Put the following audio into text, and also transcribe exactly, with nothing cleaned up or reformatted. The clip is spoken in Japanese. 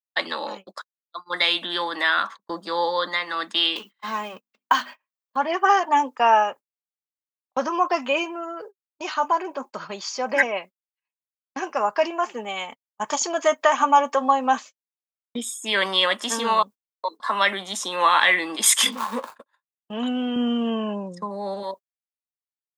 あの、はい。お金がもらえるような副業なので。はい。あ、それはなんか、子供がゲームにハマるのと一緒で、なんか分かりますね。私も絶対ハマると思います。ですよね。う私もん。ハマる自信はあるんですけど。うーん。そう。